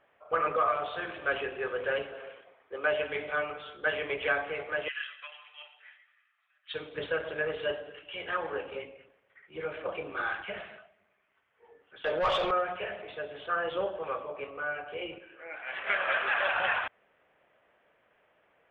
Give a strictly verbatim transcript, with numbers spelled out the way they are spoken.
Went and got our suits measured the other day. They measured me pants, measured me jacket, measured us both. So they said to me, they said, "Fucking hell, Ricky, you're a fucking marker." I said, "What's a marker?" He said, "The size up on a fucking marquee."